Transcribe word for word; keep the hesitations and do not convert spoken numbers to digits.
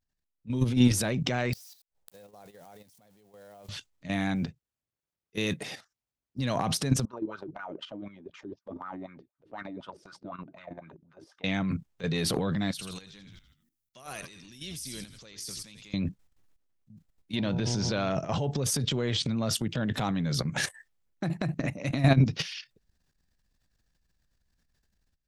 movie Zeitgeist that a lot of your audience might be aware of. And it, you know, ostensibly was about showing you the truth behind the financial system and the scam that is organized religion. But it leaves you in a place of thinking, you know, this is a, a hopeless situation unless we turn to communism. And